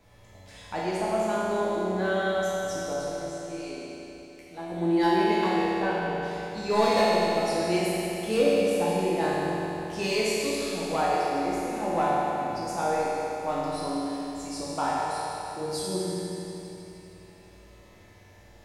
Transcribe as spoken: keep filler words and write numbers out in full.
Allí está pasando unas situaciones que la comunidad viene alertando y hoy la preocupación es qué está generando que estos jaguares, o este jaguar, no se sabe cuántos son, si son varios o es uno,